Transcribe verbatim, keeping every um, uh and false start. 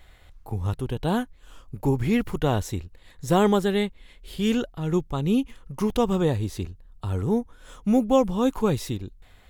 কুঁহাটোত এটা গভীৰ ফুটা আছিল যাৰ মাজেৰে শিল আৰু পানী দ্ৰুতভাৱে আহিছিল আৰু মোক বৰ ভয় খুৱাইছিল।